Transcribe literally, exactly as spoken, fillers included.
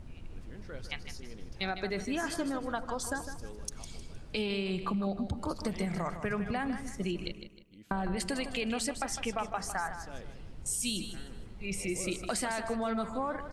Me apetecía hacerme alguna cosa eh, como un poco de terror, pero en plan thriller. Ah, de esto de que no sepas qué va a pasar. Sí, sí, sí, sí. O sea, como a lo mejor